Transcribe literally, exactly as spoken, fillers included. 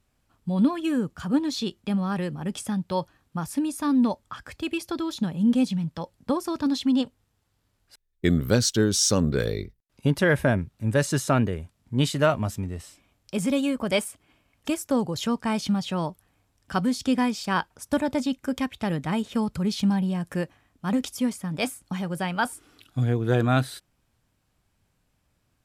物言う株主でもある丸木さんと真澄さんのアクティビスト同士のエンゲージメント、どうぞお楽しみに。 Investors Sunday インター エフエム Investors Sunday 西田真澄です。江連優子です。ゲストをご紹介しましょう。株式会社ストラテジックキャピタル代表取締役丸木剛さんです。おはようございます。おはようございます。